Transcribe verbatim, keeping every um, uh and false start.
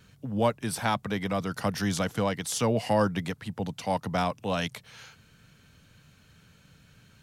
what is happening in other countries. I feel like it's so hard to get people to talk about, like,